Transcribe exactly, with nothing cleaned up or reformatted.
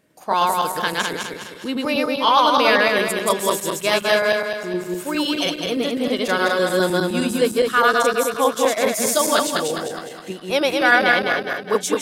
across the country. We bring all Americans closer together through free and independent journalism, music, politics, culture, and so much more. The Emmett Gardner Network, which you